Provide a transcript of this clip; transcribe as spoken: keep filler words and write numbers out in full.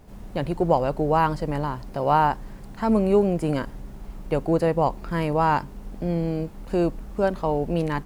อย่างที่กูบอกไว้กูว่างใช่ไหมล่ะแต่ว่าถ้ามึงยุ่งจริงๆอ่ะเดี๋ยวกูจะไปบอกให้ว่าอืมคือเพื่อนเขามีนัด